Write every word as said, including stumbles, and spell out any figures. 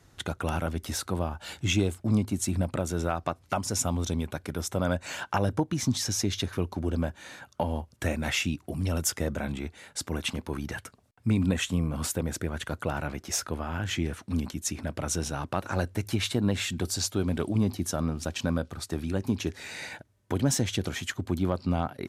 Říká Klára Vytisková, žije v Uněticích na Praze Západ, tam se samozřejmě taky dostaneme, ale po písničce si ještě chvilku budeme o té naší umělecké branži společně povídat. Mým dnešním hostem je zpěvačka Klára Vytisková, žije v Uněticích na Praze Západ, ale teď ještě než docestujeme do Unětic a začneme prostě výletničit, pojďme se ještě trošičku podívat na